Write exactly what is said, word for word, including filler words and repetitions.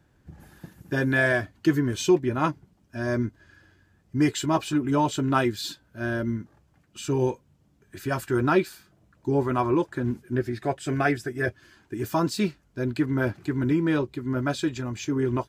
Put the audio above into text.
then uh, give him a sub, you know. Um, he makes some absolutely awesome knives. Um, so if you're after a knife, go over and have a look, and, and if he's got some knives that you that you fancy, then give him a give him an email, give him a message, and I'm sure he'll knock